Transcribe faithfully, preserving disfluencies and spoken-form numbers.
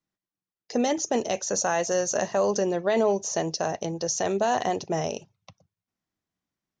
Commencement exercises are held in the Reynolds Centre in December and May.